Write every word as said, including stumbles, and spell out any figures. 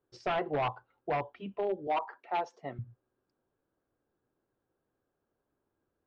sidewalk while people walk past him.